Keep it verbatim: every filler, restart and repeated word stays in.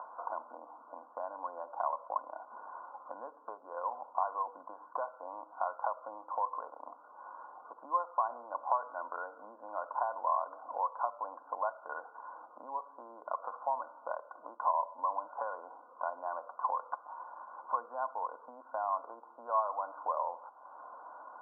Company in Santa Maria, California. In this video, I will be discussing our coupling torque ratings. If you are finding a part number using our catalog or coupling selector, you will see a performance spec we call momentary dynamic torque. For example, if you found H C R one twelve